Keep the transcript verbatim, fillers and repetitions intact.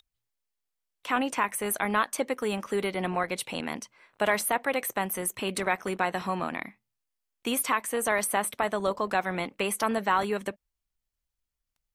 County taxes are not typically included in a mortgage payment, but are separate expenses paid directly by the homeowner. These taxes are assessed by the local government based on the value of the